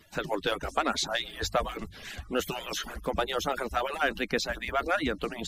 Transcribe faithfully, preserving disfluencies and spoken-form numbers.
el volteo de campanas. Ahí estaban nuestros compañeros Ángel Zabala, Enrique Saez Ibarra y Antonio